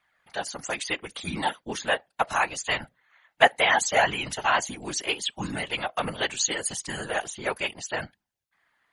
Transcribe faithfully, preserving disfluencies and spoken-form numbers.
der som for eksempel Kina, Rusland og Pakistan, hvad deres særlige interesse i U S A's udmeldinger om en reduceret tilstedeværelse i Afghanistan.